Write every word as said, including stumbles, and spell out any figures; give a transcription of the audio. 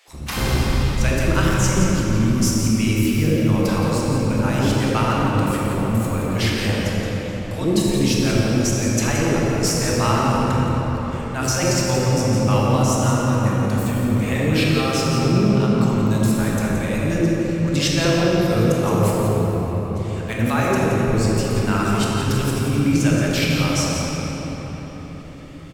Seit dem achtzehnten Juni ist die B vier in Nordhausen im Bereich der Bahnunterführung voll gesperrt. Grund für die Sperrung ist ein Teilabriss der Bahnbrücke. Nach sechs Wochen sind die Baumaßnahmen an der Unterführung Helmstraße nun am kommenden Freitag beendet und die Sperrung wird aufgehoben. Eine weitere positive Nachricht betrifft die Elisabethstraße.